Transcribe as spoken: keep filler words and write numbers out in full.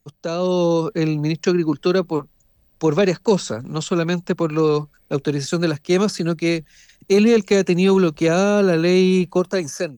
el ministro de Agricultura por, por varias cosas, no solamente por lo, la autorización de las quemas, sino que él es el que ha tenido bloqueada la ley corta de incendios.